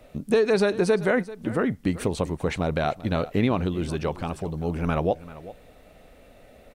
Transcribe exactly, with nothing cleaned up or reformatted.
There, there's a there's a very very big philosophical question, mate, about, you know, anyone who loses their job can't afford the mortgage no matter what.